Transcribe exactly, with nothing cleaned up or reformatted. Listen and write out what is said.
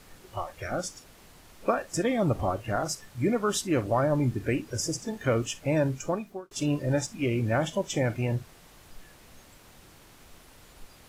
podcast. But today on the podcast, University of Wyoming debate assistant coach and twenty fourteen N S D A national champion